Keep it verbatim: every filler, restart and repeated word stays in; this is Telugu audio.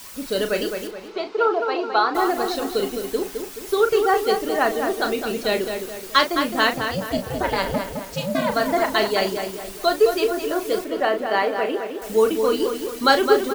చొరబడి శత్రువులపై బాణాల వర్షం కురిపిస్తూ సూటిగా శత్రురాజును సమీపించాడు. అతని ధాటికి వందర అయ్యాయి. కొద్దిసేపట్లో శత్రురాజు గాయపడి ఓడిపోయి మరుగుజ్జు